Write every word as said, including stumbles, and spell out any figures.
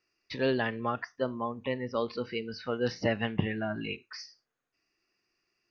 Natural landmarks, the mountain is also famous for the Seven Rila Lakes.